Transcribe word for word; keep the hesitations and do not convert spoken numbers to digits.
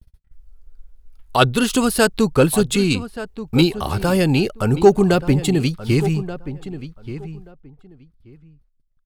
అదృష్టవశాత్తు కలిసొచ్చి నీ ఆదాయాన్ని అనుకోకుండా పెంచినవి ఏవి?